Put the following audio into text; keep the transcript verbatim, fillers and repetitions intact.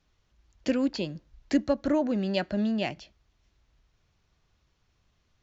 трутень ты попробуй меня поменять